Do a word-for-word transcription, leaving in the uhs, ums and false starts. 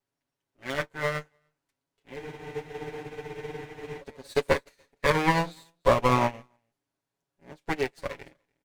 America, the Pacific areas, but um, it's pretty exciting.